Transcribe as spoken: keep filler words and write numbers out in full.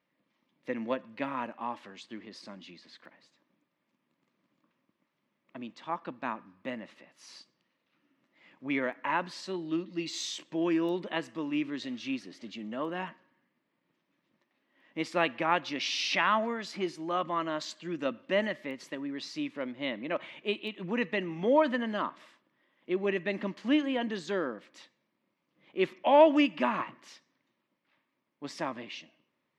than what God offers through his Son, Jesus Christ. I mean, talk about benefits. We are absolutely spoiled as believers in Jesus. Did you know that? It's like God just showers his love on us through the benefits that we receive from him. You know, it, it would have been more than enough. It would have been completely undeserved if all we got was salvation.